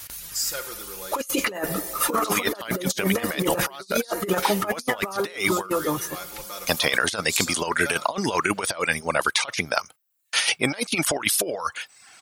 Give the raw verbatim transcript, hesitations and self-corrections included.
Questi club furono fondati dalla della compagnia Val Diodos. Containers, and they can be loaded and unloaded without anyone ever touching them. In nineteen forty-four,